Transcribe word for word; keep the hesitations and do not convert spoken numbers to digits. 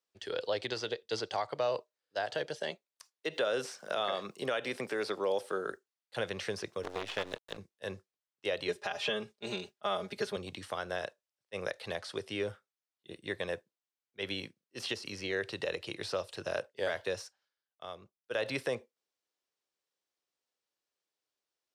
to it? Like, does it does it talk about that type of thing? It does. Okay. Um, you know, I do think there's a role for kind of intrinsic motivation and, and the idea of passion. Mm-hmm. Um, because when you do find that thing that connects with you, you're going to maybe it's just easier to dedicate yourself to that yeah. practice. Um, but I do think